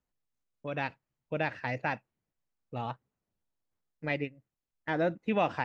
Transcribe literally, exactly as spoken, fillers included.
โปรดักโปรดักขายสัตว์เหรอหมายถึงอ่ะแล้วที่บอกขา